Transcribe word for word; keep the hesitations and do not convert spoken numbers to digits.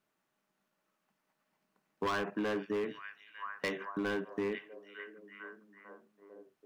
Y plus Z, X plus Z.